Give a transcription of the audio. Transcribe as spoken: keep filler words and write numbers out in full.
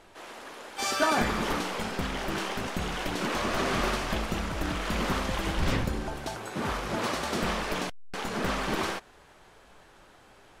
Start.